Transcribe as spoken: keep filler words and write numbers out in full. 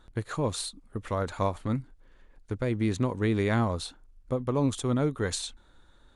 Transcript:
"Because," replied Halfman, "the baby is not really ours, but belongs to an ogress."